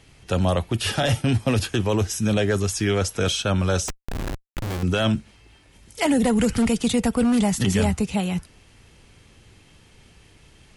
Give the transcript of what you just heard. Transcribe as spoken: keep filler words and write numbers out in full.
már a kutyáimmal, úgyhogy valószínűleg ez a szilveszter sem lesz. De... Előbbre ugrottunk egy kicsit, akkor mi lesz az játék helyett?